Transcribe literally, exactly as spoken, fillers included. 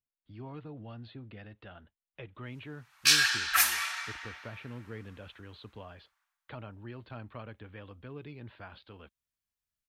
You're the ones who get it done. At Grainger, we're here for you with professional-grade industrial supplies. Count on real-time product availability and fast delivery.